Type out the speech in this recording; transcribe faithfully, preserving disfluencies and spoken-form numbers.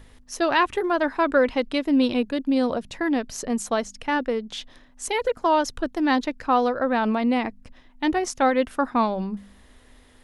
So after Mother Hubbard had given me a good meal of turnips and sliced cabbage, Santa Claus put the magic collar around my neck, and I started for home.